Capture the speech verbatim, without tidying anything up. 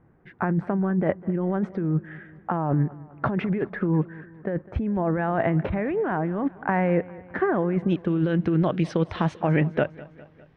I'm someone that, you know, wants to um, contribute to the team morale and caring lah, you know. I kind of always need to learn to not be so task oriented.